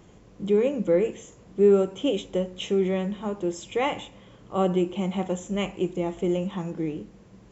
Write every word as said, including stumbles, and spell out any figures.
during breaks we will teach the children how to stretch or they can have a snack if they are feeling hungry